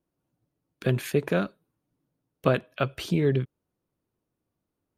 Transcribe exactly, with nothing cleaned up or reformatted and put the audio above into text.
Benfica, but appeared